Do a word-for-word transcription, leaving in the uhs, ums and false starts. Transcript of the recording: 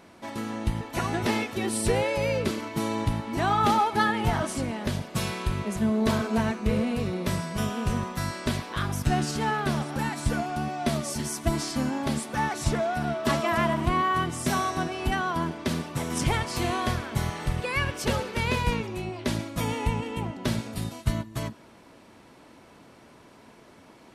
Gonna make you see nobody else here. There's no one like me. I'm special, special, so special, special. I gotta have some of your attention. Give it to me.